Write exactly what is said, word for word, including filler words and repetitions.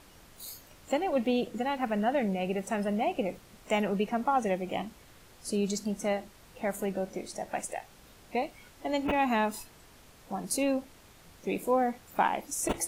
then it would be, then I'd have another negative times a negative. Then it would become positive again. So you just need to carefully go through step by step. Okay? And then here I have one, two, three, four, five, six